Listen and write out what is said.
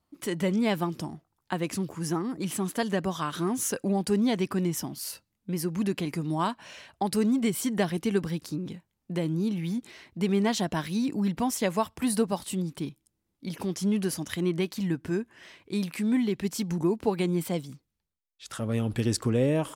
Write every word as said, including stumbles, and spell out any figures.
Dany a vingt ans. Avec son cousin, il s'installe d'abord à Reims où Anthony a des connaissances. Mais au bout de quelques mois, Anthony décide d'arrêter le breaking. Dany, lui, déménage à Paris où il pense y avoir plus d'opportunités. Il continue de s'entraîner dès qu'il le peut et il cumule les petits boulots pour gagner sa vie. J'ai travaillé en périscolaire,